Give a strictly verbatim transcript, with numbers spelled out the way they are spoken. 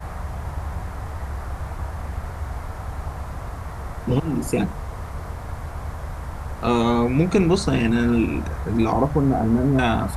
مهندس يعني. آه ممكن، بص يعني أنا اللي أعرفه إن ألمانيا